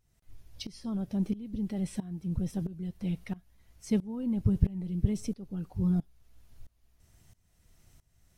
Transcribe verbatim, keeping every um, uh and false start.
Ci sono tanti libri interessanti in questa biblioteca, se vuoi ne puoi prendere in prestito qualcuno.